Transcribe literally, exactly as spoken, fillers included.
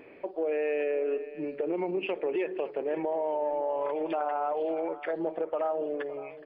Pues tenemos muchos proyectos, tenemos una, un, hemos preparado un,